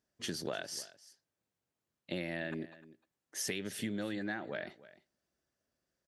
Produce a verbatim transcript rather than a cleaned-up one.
is less, and save a few million that way.